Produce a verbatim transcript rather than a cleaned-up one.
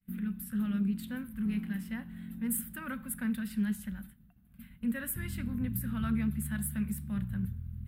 profilu psychologicznym w drugiej klasie, więc w tym roku skończę osiemnaście lat. Interesuję się głównie psychologią, pisarstwem i sportem.